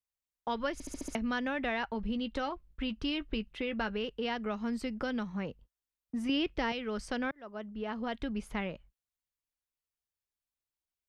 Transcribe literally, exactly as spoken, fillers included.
অৱশ্যে ৰেহমানৰ দ্বাৰা অভিনীত প্ৰীতিৰ পিতৃৰ বাবে এয়া গ্ৰহণযোগ্য নহয়, যিয়ে তাই ৰোছনৰ লগত বিয়া হোৱাটো বিচাৰে।